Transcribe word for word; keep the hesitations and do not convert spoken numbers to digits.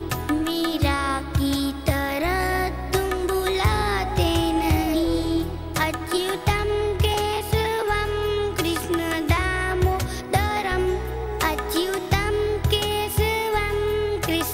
मीरा की तरह तुम बुलाते नहीं, अच्युतम केशवम कृष्ण दामोदरम, अच्युतम केशवम कृष्ण